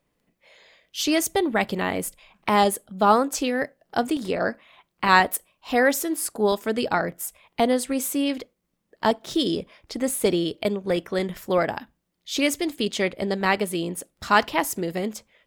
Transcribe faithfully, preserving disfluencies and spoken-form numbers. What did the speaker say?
She has been recognized as Volunteer of the Year at Harrison School for the Arts and has received a key to the city in Lakeland, Florida. She has been featured in the magazines Podcast Movement,